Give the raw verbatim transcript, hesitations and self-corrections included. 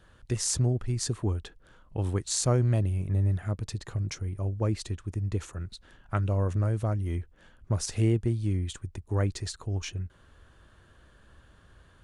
This small piece of wood, of which so many in an inhabited country are wasted with indifference and are of no value, must here be used with the greatest caution.